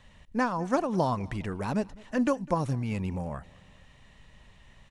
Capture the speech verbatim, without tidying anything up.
Now run along, Peter Rabbit, and don't bother me any more.